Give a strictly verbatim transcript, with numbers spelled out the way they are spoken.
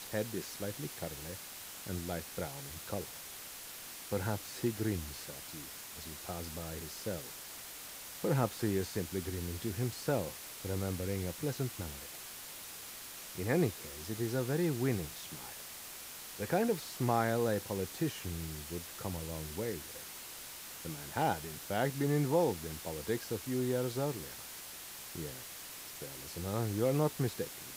Head is slightly curly and light brown in color. Perhaps he grins at you as you pass by his cell. Perhaps he is simply grinning to himself, remembering a pleasant memory. In any case, it is a very winning smile. The kind of smile a politician would come a long way with. The man had, in fact, been involved in politics a few years earlier. Yes, dear listener, you are not mistaken.